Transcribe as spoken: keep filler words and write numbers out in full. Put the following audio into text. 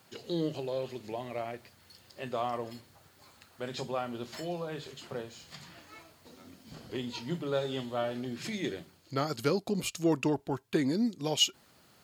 is ongelooflijk belangrijk. En daarom ben ik zo blij met de Voorlees-Express. Wiens jubileum wij nu vieren. Na het welkomstwoord door Portingen las